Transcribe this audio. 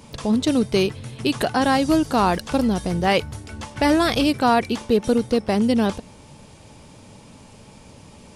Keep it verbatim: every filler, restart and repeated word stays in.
पहुंचण उत्ते एक arrival card भरना पैंदा है। पहलां यह कार्ड एक पेपर उत्ते पैन दे नाल